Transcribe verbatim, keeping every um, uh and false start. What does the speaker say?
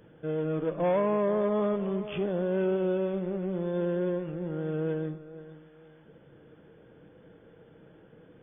آن که